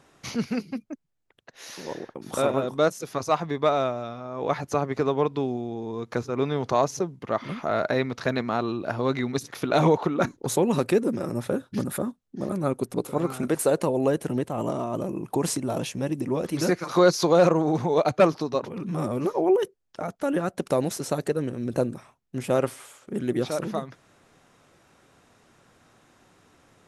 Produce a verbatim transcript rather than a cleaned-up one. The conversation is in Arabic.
والله آه، مخرجه. بس فصاحبي بقى، واحد صاحبي كده برضو كسلوني متعصب، راح آه، قايم متخانق مع القهوجي ومسك في القهوة كلها. وصلها كده، ما انا فاهم، ما انا فاهم، ما انا أنا كنت بتفرج في آه، البيت ساعتها والله، اترميت على على الكرسي اللي على شمالي دلوقتي ده. مسك اخويا الصغير و- وقتلته ضرب. ما لا والله، قعدت عليه، قعدت بتاع نص ساعة كده م- متنح، مش عارف ايه اللي مش بيحصل عارف ده. اعمل.